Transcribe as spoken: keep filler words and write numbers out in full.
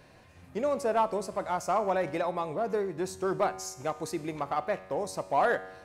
Hinuon sa dato sa Pag-asa walay gilaumang weather disturbance nga posibleng makaapekto sa P A R